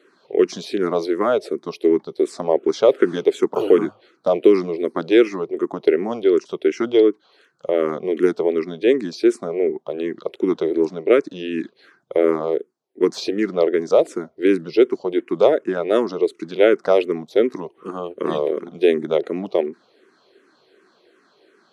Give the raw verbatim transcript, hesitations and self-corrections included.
очень сильно развивается, то, что вот эта сама площадка, где это все проходит, там тоже нужно поддерживать, ну, какой-то ремонт делать, что-то еще делать. Ну, для этого нужны деньги, естественно, ну, они откуда-то их должны брать, и вот Всемирная организация, весь бюджет уходит туда, и она уже распределяет каждому центру ага, э, деньги, да, кому там